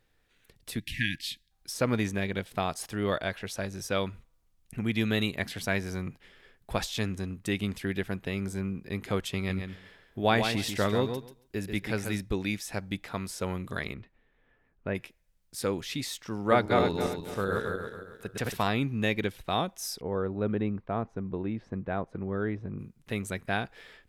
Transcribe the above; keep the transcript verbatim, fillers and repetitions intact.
to catch some of these negative thoughts through our exercises. So we do many exercises and questions and digging through different things in, in coaching. And, and why, why she, she struggled, struggled is because, because these beliefs have become so ingrained. Like, so she struggled for the, to find negative thoughts or limiting thoughts and beliefs and doubts and worries and things like that,